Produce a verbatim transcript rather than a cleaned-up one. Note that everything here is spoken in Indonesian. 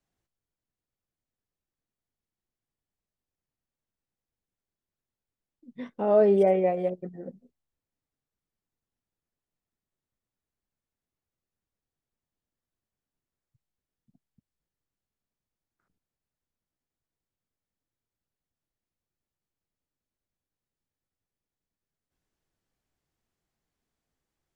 Oh iya iya iya benar.